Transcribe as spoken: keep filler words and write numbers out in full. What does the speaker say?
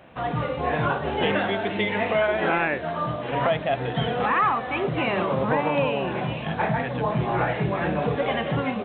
Food potato fry. Nice. Fried catfish. Wow, thank you. Great. Look at the food.